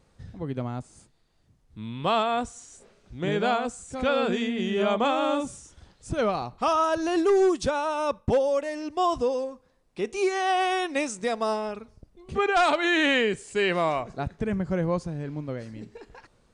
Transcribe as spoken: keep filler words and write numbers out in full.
Un poquito más. Más me das cada día más. Se va. Aleluya por el modo que tienes de amar. ¡Bravísimo! Las tres mejores voces del mundo gaming.